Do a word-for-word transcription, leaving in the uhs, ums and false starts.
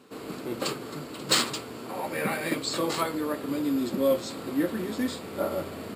Oh man, I am so highly recommending these gloves. Have you ever used these? Uh,